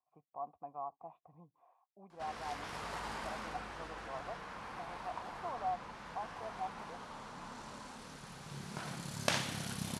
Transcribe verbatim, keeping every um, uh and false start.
szippant meg a testem így úgy reagálni, hogy szeretnének dolgok dolgot. De hogyha utólad azt érzem, hogy